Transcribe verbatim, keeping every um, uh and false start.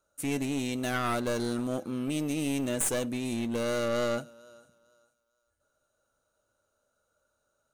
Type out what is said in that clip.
الكافرين على المؤمنين سبيلا.